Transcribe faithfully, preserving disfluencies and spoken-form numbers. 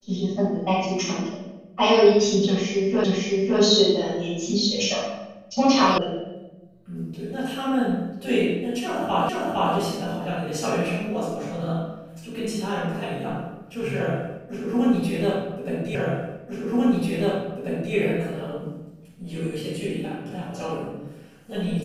就是分不太清楚的。还有一批就是热就是热血的年轻学生，通常嗯，对，那他们对，那这样的话，这样的话就显得好像你的校园生活怎么说呢，就跟其他人不太一样。就是如如果你觉得本地人，如果你觉得本地人可能有有一些距离感，不太好交流，那你